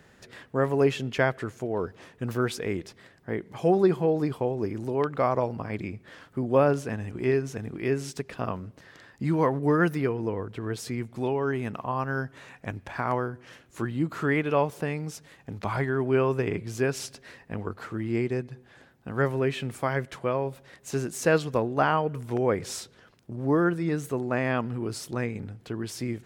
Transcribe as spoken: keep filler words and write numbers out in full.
Revelation chapter four and verse eight. Right? Holy, holy, holy, Lord God Almighty, who was and who is and who is to come. You are worthy, O Lord, to receive glory and honor and power, for you created all things, and by your will they exist and were created. And Revelation five twelve says, it says with a loud voice, worthy is the Lamb who was slain to receive